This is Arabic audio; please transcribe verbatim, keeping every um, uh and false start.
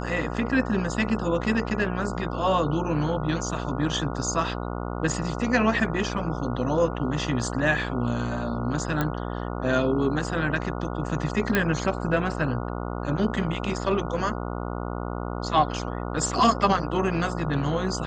آه، فكرة المساجد هو كده كده المسجد اه دوره ان هو بينصح وبيرشد للصح. بس تفتكر واحد بيشرب مخدرات وماشي بسلاح و- ومثلا آه، ومثلا راكب توك توك، فتفتكر ان الشخص ده مثلا ممكن بيجي يصلي الجمعة؟ صعب شوية. بس اه طبعا دور المسجد ان هو ينصح